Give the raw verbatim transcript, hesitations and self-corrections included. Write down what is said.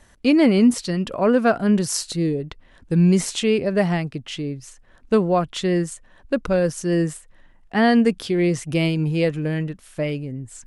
In an instant, Oliver understood the mystery of the handkerchiefs, the watches, the purses, and the curious game he had learned at Fagin's.